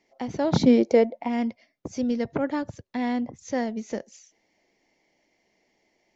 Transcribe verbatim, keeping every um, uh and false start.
associated and similar products and services.